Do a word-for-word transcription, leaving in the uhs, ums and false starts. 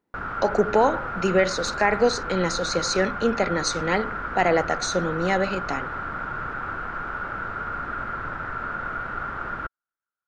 Ocupó diversos cargos en la Asociación Internacional para la Taxonomía Vegetal.